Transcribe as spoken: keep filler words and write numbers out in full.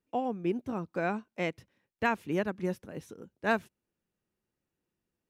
år mindre gør, at der er flere, der bliver stressede. Der er